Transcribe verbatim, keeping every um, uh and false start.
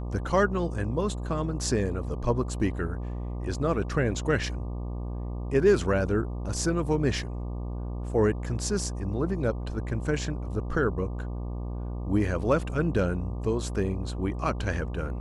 The cardinal and most common sin of the public speaker is not a transgression. It is rather a sin of omission, for it consists in living up to the confession of the prayer book, "We have left undone those things we ought to have done."